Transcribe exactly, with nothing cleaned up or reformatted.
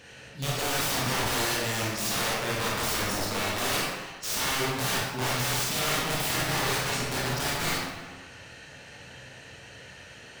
you guys can go ahead and start their websites as well. So when you start with your